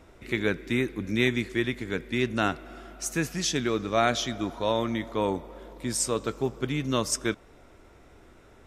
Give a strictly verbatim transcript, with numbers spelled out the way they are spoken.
v dnevih velikega tedna ste slišali od vaših duhovnikov, ki so tako pridno skrbeli